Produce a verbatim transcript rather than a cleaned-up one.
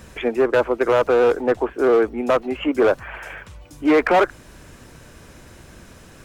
Științific care a fost declarată necurs, inadmisibilă. E clar